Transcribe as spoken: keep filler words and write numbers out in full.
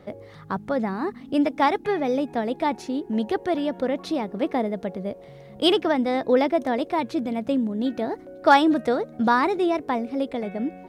அப்போதான் இந்த கருப்பு வெள்ளை தொலைக்காட்சி மிகப்பெரிய புரட்சியாகவே கருதப்பட்டது. இன்னைக்கு வந்து உலக தொலைக்காட்சி தினத்தை முன்னிட்டு கோயம்புத்தூர் பாரதியார் பல்கலைக்கழகம்